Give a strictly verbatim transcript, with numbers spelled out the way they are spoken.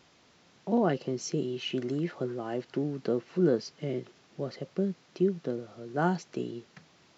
All I can say is she lived her life to the fullest and was happy till the her last day